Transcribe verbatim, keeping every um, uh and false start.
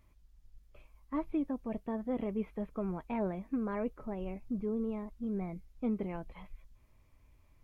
Ha sido portada de revistas como Elle, Marie Claire, Dunia y Men, entre otras.